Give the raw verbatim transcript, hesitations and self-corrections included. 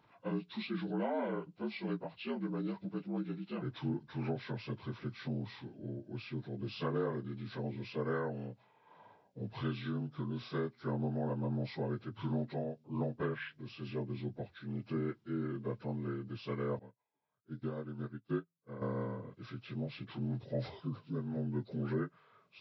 euh, tous ces jours-là euh, peuvent se répartir de manière complètement égalitaire. Et tout, toujours sur cette réflexion aussi autour des salaires et des différences de salaire, on, on présume que le fait qu'à un moment la maman soit arrêtée plus longtemps l'empêche de saisir des opportunités et d'atteindre les, des salaires égaux et mérités. Euh, effectivement, si tout le monde prend le même nombre de congés,